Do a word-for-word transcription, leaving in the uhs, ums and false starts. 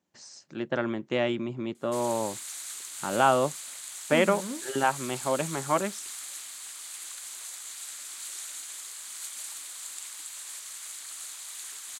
Es literalmente ahí mismito al lado. Pero Ujú. las mejores, mejores,